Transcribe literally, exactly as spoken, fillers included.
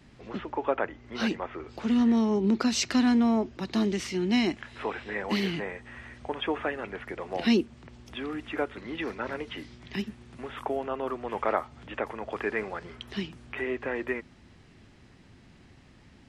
息子語りになります、はい、これはもう昔からのパターンですよね。そうですね、多いですね、えー、この詳細なんですけども、はい、じゅういちがつにじゅうしちにち、はい、息子を名乗る者から自宅の固定電話に、はい、携帯電